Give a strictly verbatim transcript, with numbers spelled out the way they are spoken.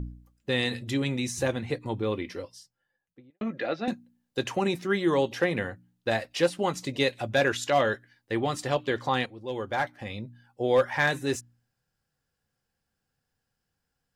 than doing these seven hip mobility drills. But you know who doesn't? The twenty-three-year-old trainer that just wants to get a better start, they wants to help their client with lower back pain, or has this